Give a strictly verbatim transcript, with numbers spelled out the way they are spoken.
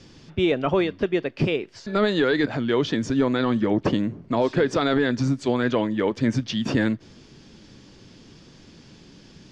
变，然后也特别的 caves。那边有一个很流行是用那种游艇，然后可以在那边就是做那种游艇是几天。